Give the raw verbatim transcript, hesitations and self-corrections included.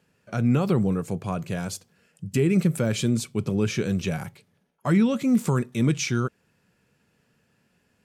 Another wonderful podcast, Dating Confessions with Alicia and Jack. Are you looking for an immature